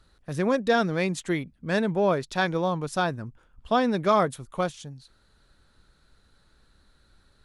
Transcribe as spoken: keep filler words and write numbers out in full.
As they went down the main street, men and boys tagged along beside them, plying the guards with questions.